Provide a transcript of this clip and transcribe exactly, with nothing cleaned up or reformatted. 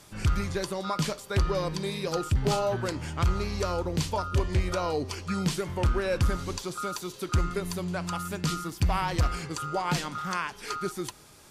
D Js on my cuts, they rub Neosporin. I'm Neo, don't fuck with me though. Use infrared temperature sensors to convince them that my sentence is fire. It's why I'm hot. This is